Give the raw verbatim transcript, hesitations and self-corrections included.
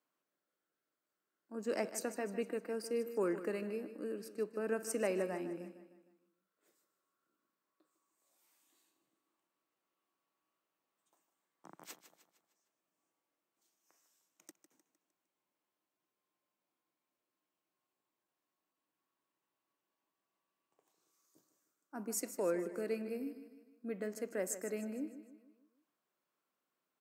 और जो extra fabric रखा है उसे फोल्ड करेंगे और उसके ऊपर रफ सिलाई लगाएंगे। अब इसे फोल्ड करेंगे, मिडल से प्रेस करेंगे